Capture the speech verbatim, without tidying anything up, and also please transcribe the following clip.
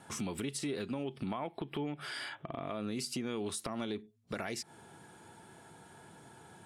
в Маврици, едно от малкото а, наистина останали райски